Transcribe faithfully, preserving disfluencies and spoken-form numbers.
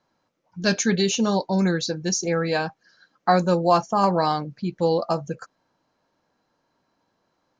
The traditional owners of this area are the Wathaurong people of the Kulin.